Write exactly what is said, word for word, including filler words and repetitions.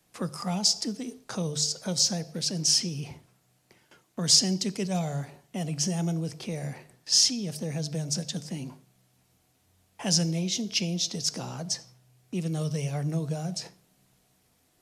for cross to the coasts of Cyprus and see, or send to Kedar and examine with care, see if there has been such a thing. Has a nation changed its gods, even though they are no gods?